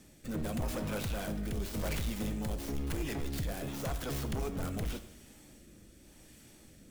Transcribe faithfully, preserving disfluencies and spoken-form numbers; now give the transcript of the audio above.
На домов отражают грусть, в архиве эмоций, пыли, печаль. Завтра суббота, может